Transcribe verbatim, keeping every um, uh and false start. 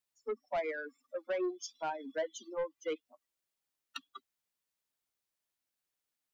for choir, arranged by Reginald Jacob.